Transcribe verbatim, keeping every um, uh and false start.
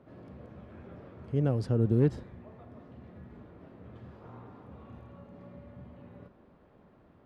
He knows how to do it.